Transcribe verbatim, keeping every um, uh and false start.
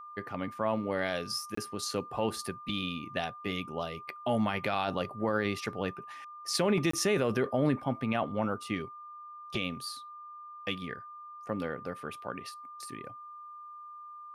you're coming from, whereas this was supposed to be that big, like, oh my god, like worries triple A. But Sony did say though they're only pumping out one or two games a year from their their first party studio.